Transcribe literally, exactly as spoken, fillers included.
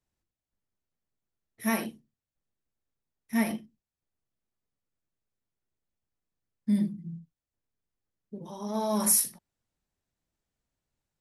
はい。はい。うん。わあ、す